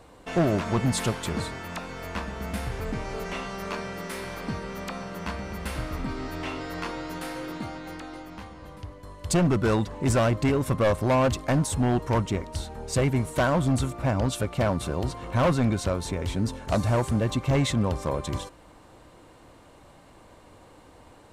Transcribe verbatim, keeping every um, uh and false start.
or wooden structures. Timber build is ideal for both large and small projects, saving thousands of pounds for councils, housing associations and health and education authorities.